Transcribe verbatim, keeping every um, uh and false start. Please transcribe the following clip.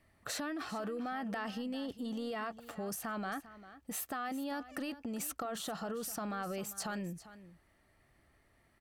क्षणहरूमा दाहिने इलियाक फोसामा स्थानीयकृत निष्कर्षहरू समावेश छन्।